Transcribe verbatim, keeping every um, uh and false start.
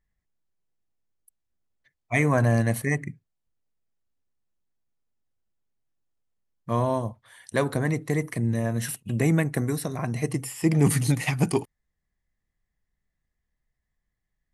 ايوه انا انا فاكر. اه. لا وكمان التالت كان انا شفت دايما كان بيوصل عند حته السجن وفي اللعبه تقف.